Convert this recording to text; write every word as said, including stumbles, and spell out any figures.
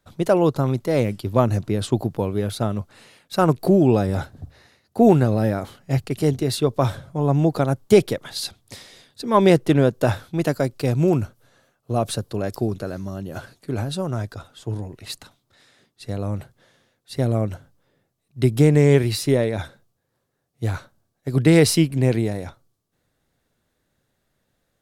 Mitä luultaan, mitä teidänkin vanhempien sukupolvia on saanut, saanut kuulla ja kuunnella ja ehkä kenties jopa olla mukana tekemässä. Se mä oon miettinyt, että mitä kaikkea mun lapset tulee kuuntelemaan ja kyllähän se on aika surullista. Siellä on, siellä on degeneerisiä ja, ja designeriä ja